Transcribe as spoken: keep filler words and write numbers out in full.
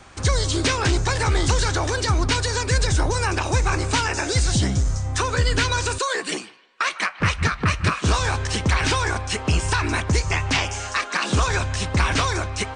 就一听要了你反抗命，从小就混江湖，刀尖上点着血，我难道会把你发来的历史信？除非你他妈是苏月丁。I got I got I got loyalty, got loyalty inside my D N A. I got loyalty, got loyalty